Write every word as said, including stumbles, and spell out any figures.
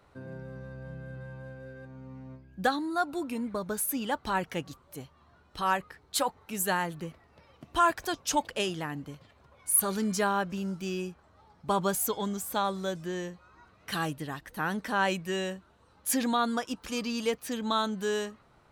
Damla bugün babasıyla parka gitti. Park çok güzeldi. Parkta çok eğlendi. Salıncağa bindi, babası onu salladı, kaydıraktan kaydı, tırmanma ipleriyle tırmandı.